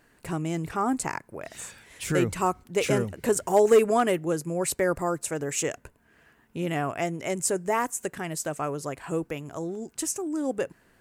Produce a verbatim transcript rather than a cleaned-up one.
come in contact with. True. They talked because all they wanted was more spare parts for their ship, you know, and, and so that's the kind of stuff I was like hoping a l- just a little bit